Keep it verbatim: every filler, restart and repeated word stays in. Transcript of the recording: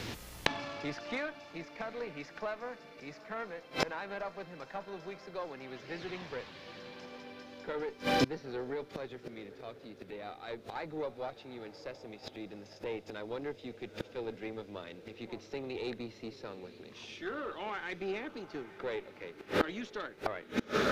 He's cute, he's cuddly, he's clever, he's Kermit, and I met up with him a couple of weeks ago when he was visiting Britain. Kermit, this is a real pleasure for me to talk to you today. I, I grew up watching you in Sesame Street in the States, and I wonder if you could fulfill a dream of mine, if you could sing the A B C song with me. Sure. Oh, I'd be happy to. Great, okay. All right, you start. All right.